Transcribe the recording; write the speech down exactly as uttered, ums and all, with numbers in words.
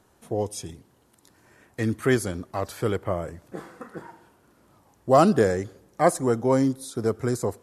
forty, in prison at Philippi. One day, as we were going to the place of